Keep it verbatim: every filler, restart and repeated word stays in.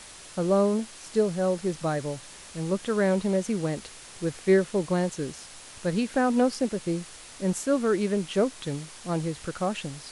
Alone, still held his Bible, and looked around him as he went, with fearful glances, but he found no sympathy, and Silver even joked him on his precautions.